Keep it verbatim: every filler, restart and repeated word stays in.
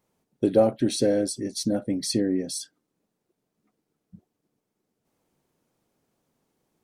The doctor says it's nothing serious.